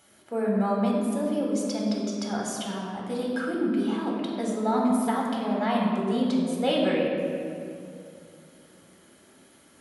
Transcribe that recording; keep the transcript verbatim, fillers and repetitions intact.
For a moment, Sylvia was tempted to tell Estralla that it couldn't be helped as long as South Carolina believed in slavery.